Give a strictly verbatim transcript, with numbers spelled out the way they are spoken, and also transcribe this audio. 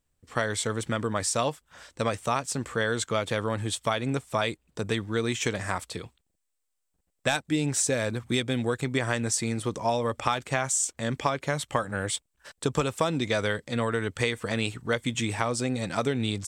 prior service member myself, that my thoughts and prayers go out to everyone who's fighting the fight that they really shouldn't have to. That being said, we have been working behind the scenes with all of our podcasts and podcast partners to put a fund together in order to pay for any refugee housing and other needs